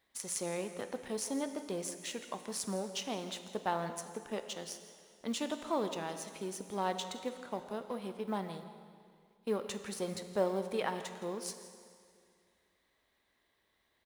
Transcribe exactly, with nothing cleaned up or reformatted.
necessary that the person at the desk should offer small change for the balance of the purchase, and should apologize if he is obliged to give copper or heavy money. He ought to present a bill of the articles,